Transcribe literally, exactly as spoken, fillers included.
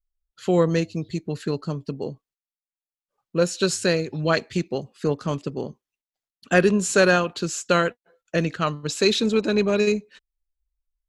for making people feel comfortable. Let's just say white people feel comfortable. I didn't set out to start any conversations with anybody.